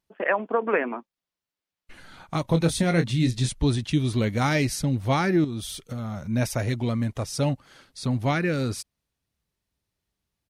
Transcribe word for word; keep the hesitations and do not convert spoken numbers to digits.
é um problema. Ah, quando a senhora diz dispositivos legais, são vários, uh, nessa regulamentação, são várias